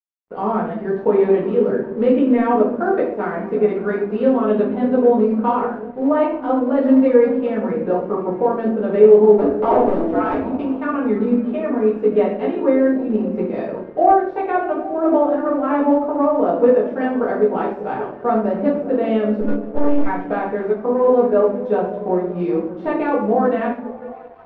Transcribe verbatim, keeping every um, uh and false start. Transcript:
on at your Toyota dealer, making now the perfect time to get a great deal on a dependable new car. Like a legendary Camry built for performance and available with all-wheel drive, you can count on your new Camry to get anywhere you need to go. Or check out an affordable and reliable Corolla with a trim for every lifestyle. From the hip sedan to the sporty hatchback, there's a Corolla built just for you. Check out more now.